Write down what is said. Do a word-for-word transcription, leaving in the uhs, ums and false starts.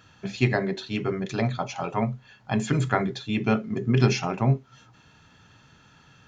Vierganggetriebe mit Lenkradschaltung, ein Fünfganggetriebe mit Mittelschaltung